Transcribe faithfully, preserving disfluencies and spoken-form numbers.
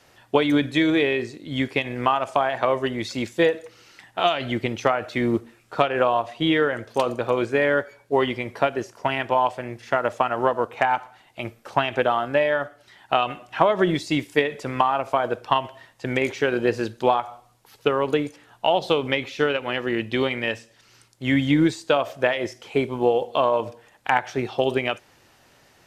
What you would do is you can modify it however you see fit. Uh, you can try to cut it off here and plug the hose there, or you can cut this clamp off and try to find a rubber cap and clamp it on there. Um, however you see fit to modify the pump to make sure that this is blocked thoroughly. Also make sure that whenever you're doing this, you use stuff that is capable of actually holding up